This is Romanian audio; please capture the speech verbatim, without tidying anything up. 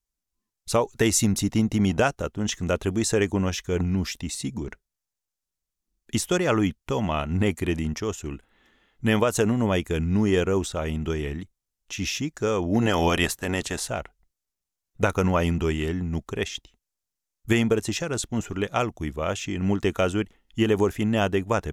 Sau te-ai simțit intimidat atunci când a trebuit să recunoști că nu știi sigur? Istoria lui Toma, necredinciosul, ne învață nu numai că nu e rău să ai îndoieli, ci și că uneori este necesar. Dacă nu ai îndoieli, nu crești. Vei îmbrățișa răspunsurile altcuiva și, în multe cazuri, ele vor fi neadecvate